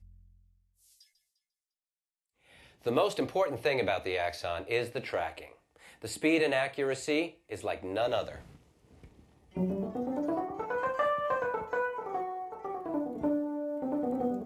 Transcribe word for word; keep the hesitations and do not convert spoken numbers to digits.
The most important thing about the Axon is the tracking. The speed and accuracy is like none other.